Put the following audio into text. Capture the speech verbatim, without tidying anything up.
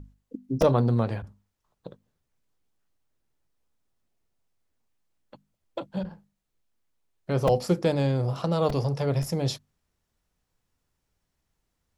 진짜 맞는 말이야. 그래서 없을 때는 하나라도 선택을 했으면 싶.